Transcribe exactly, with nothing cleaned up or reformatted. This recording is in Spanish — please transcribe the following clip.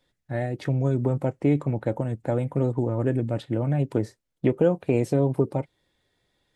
Ha hecho un muy buen partido y como que ha conectado bien con los jugadores del Barcelona y pues yo creo que eso fue parte